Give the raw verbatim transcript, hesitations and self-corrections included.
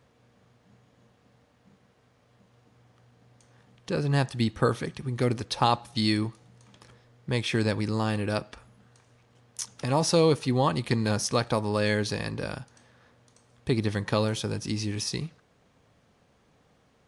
Doesn't have to be perfect. We can go to the top view, make sure that we line it up. And also, if you want, you can uh, select all the layers and uh, pick a different color so that's easier to see.